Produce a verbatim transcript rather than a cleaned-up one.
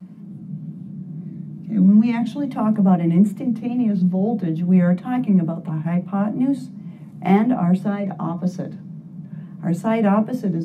Okay, when we actually talk about an instantaneous voltage, we are talking about the hypotenuse and our side opposite. Our side opposite is